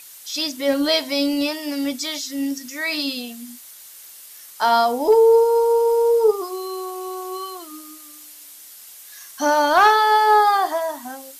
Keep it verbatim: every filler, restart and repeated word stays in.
She's been living in the magician's dream. Ah, woo. Ah, ah, ah.